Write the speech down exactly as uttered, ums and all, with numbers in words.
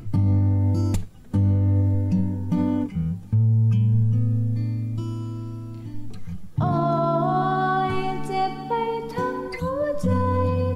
โอ้ยเจ็บไปทั้งหัวใจ